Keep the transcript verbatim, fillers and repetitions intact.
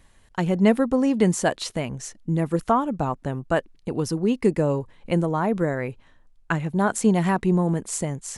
I had never believed in such things, never thought about them, but it was a week ago, in the library. I have not seen a happy moment since.